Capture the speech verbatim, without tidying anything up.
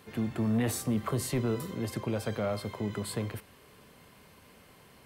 Du, du næsten i princippet, hvis det kunne lade sig gøre, så kunne du sænke